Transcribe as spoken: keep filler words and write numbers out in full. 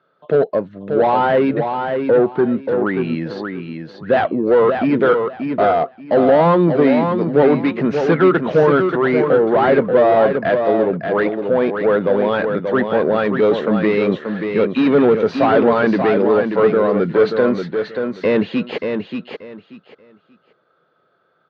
of wide, wide open threes, threes that were that either, were either uh, along the along what would be considered a corner three or right above at the little break point where the line, the three-point line goes from being, you know, even with the sideline to being a little further on the distance, and he and he and he